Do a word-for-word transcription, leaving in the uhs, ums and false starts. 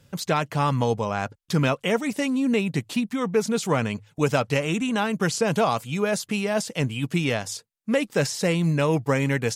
Stamps dot com mobile app to mail everything you need to keep your business running with up to eighty-nine percent off U S P S and U P S. Make the same no-brainer decision